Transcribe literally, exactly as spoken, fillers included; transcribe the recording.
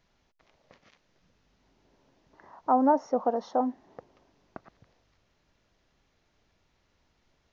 а у нас все хорошо